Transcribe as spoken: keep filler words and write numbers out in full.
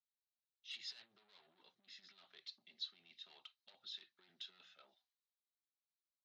She sang the role of Missus Lovett in Sweeney Todd opposite Bryn Terfel.